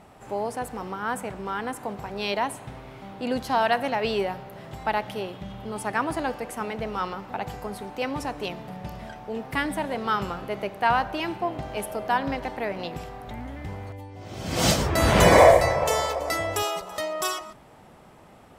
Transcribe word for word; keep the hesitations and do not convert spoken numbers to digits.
esposas, mamás, hermanas, compañeras y luchadoras de la vida, para que nos hagamos el autoexamen de mama, para que consultemos a tiempo. Un cáncer de mama detectado a tiempo es totalmente prevenible.